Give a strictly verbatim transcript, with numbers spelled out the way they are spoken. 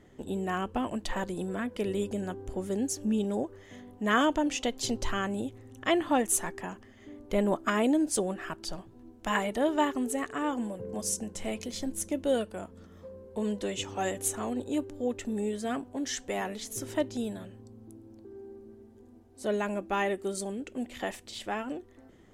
in Narba und Tarima gelegener Provinz Mino, nahe beim Städtchen Tani, ein Holzhacker, der nur einen Sohn hatte. Beide waren sehr arm und mussten täglich ins Gebirge, um durch Holzhauen ihr Brot mühsam und spärlich zu verdienen. Solange beide gesund und kräftig waren,